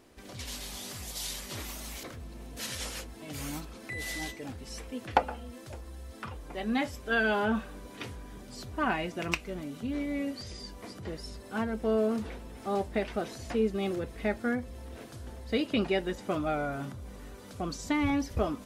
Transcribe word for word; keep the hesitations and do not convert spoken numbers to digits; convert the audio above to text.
It's not gonna be sticky. The next uh, spice that I'm gonna use is this edible all-purpose seasoning with pepper. So you can get this from uh, from Sam's, from